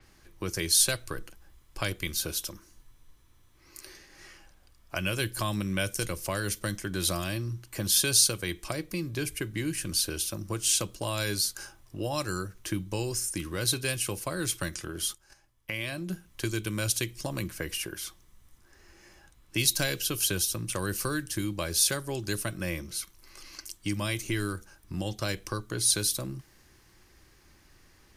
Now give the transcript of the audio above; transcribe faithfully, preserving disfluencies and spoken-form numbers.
with a separate piping system. Another common method of fire sprinkler design consists of a piping distribution system which supplies water to both the residential fire sprinklers and to the domestic plumbing fixtures. These types of systems are referred to by several different names. You might hear multi-purpose system,